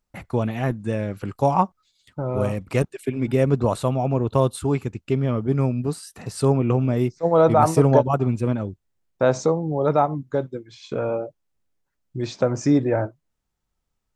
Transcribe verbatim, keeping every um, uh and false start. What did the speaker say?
ضحك وانا قاعد آه، في القاعه. اه. وبجد فيلم جامد، وعصام عمر وطه دسوقي كانت الكيمياء ما بينهم، بص تحسهم اللي هم ايه، تحسهم ولاد عم بيمثلوا مع بجد. بعض من زمان قوي. تحسهم ولاد عم بجد، مش مش تمثيل يعني.